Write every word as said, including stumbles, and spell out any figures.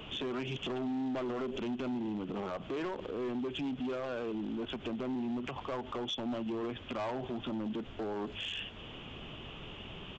se registró un valor de treinta milímetros, ¿verdad? Pero eh, en definitiva el de setenta milímetros causó mayor estrago justamente por